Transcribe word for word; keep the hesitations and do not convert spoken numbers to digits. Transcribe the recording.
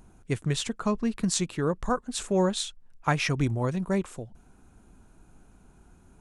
If Mister Copley can secure apartments for us, I shall be more than grateful.